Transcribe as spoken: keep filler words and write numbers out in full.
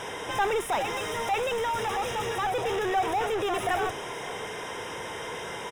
తమిళ side pending లో ఉన్న మొత్తం పది బిల్లుల్లో మూడింటిని ప్రభుత్వం